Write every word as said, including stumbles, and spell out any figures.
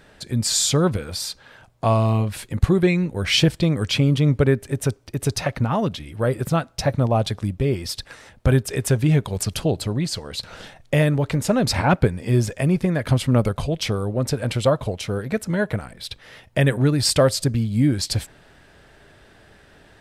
in service of improving or shifting or changing, but it, it's a it's a technology, right? It's not technologically based, but it's it's a vehicle, it's a tool, it's a resource. And what can sometimes happen is anything that comes from another culture, once it enters our culture, it gets Americanized, and it really starts to be used to